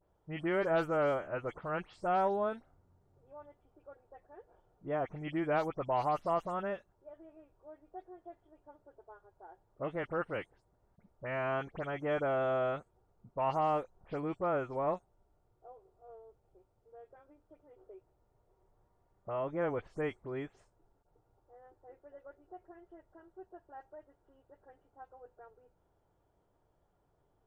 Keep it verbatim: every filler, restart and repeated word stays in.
Can you do it as a as a crunch style one? You want a cheesy gordita crunch? Yeah, can you do that with the Baja sauce on it? Yeah, the gordita crunch actually comes with the Baja sauce. Okay, perfect. And can I get a Baja chalupa as well? Oh, okay. The ground beef chicken and steak. I'll get it with steak, please. And I'm sorry, for the gordita crunch, it comes with the flatbread, the cheese, the crunchy taco with ground beef.